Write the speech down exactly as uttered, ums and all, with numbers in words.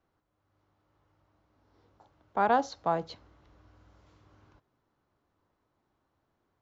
пора спать